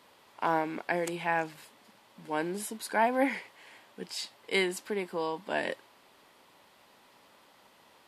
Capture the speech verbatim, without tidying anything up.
Um, I already have one subscriber, which is pretty cool, but